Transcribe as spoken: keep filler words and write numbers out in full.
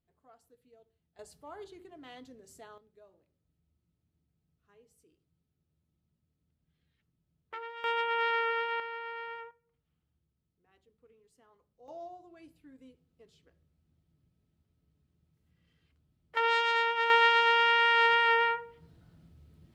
across the field, as far as you can imagine the sound going. High C. Imagine putting your sound all the way through the instrument.